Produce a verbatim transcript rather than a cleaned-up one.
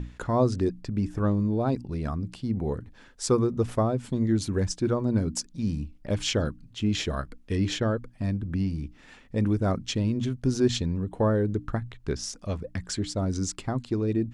caused it to be thrown lightly on the keyboard so that the five fingers rested on the notes E, F sharp, G sharp, A sharp, and B, and without change of position required the practice of exercises calculated